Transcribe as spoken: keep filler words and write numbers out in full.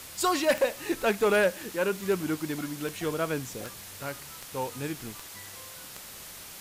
Cože? Tak to ne, já do té doby, dokud nebudu mít lepšího mravence, tak to nevypnu.